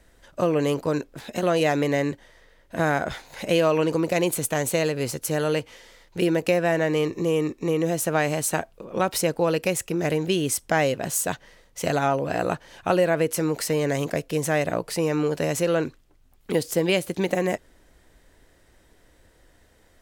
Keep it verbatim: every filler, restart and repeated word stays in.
ollut niin kuin elonjääminen ää, ei ollut niin kuin mikään itsestäänselvyys, että siellä oli viime keväänä niin, niin, niin yhdessä vaiheessa lapsia kuoli keskimäärin viisi päivässä siellä alueella aliravitsemukseen ja näihin kaikkiin sairauksiin ja muuta. Ja silloin just sen viestit, mitä ne